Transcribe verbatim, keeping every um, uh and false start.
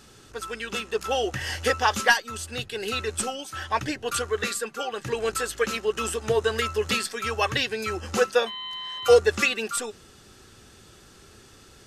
When you leave the pool, hip-hop's got you sneaking heated tools on people to release and pull influences for evil dudes with more than lethal deeds for you are leaving you with the or the feeding tube.